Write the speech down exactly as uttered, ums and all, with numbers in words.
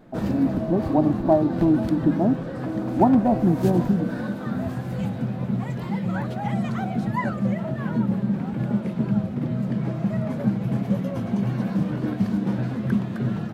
One expired choice featured month. One investment guaranteed.